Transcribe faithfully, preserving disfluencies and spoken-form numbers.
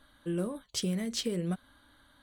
Labolo tyene acel ma